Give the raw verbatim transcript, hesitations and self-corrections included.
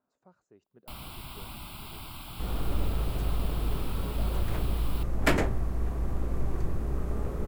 Fachsicht mit